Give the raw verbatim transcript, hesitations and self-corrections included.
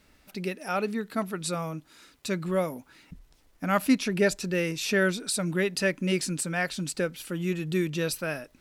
to get out of your comfort zone to grow. And our featured guest today shares some great techniques and some action steps for you to do just that.